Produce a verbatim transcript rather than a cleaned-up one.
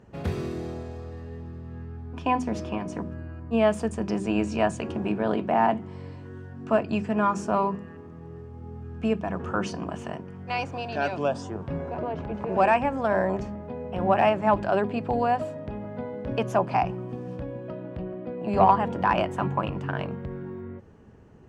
Cancer's cancer. Yes, it's a disease. Yes, it can be really bad, but you can also be a better person with it. Nice meeting you. God bless you. God bless you too. What I have learned and what I have helped other people with, it's okay. You all have to die at some point in time.